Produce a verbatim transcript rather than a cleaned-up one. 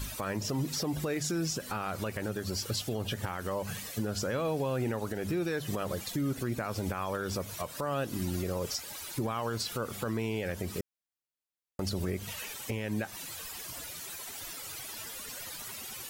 find some some places. Uh, like I know there's a, a school in Chicago, and they'll say, oh, well, you know, we're going to do this. We want like two, three thousand dollars up up front, and you know, it's two hours for, from me, and I think once a week, and